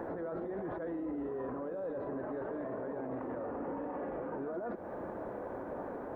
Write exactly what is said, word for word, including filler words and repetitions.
Se va haciendo y ya hay eh, novedad de las investigaciones que se habían iniciado. ¿El balance?